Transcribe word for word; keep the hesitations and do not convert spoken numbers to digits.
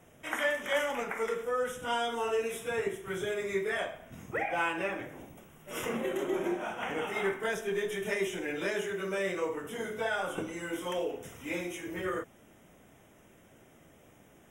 Ladies and gentlemen, for the first time on any stage, presenting Yvette, the Dynamic. In a feat of prestidigitation and legerdemain over two thousand years old, the ancient mirror